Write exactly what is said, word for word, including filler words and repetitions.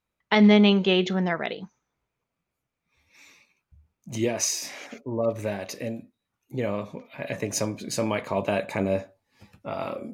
and then engage when they're ready. Yes. Love that. And, you know, I think some, some might call that kind of um,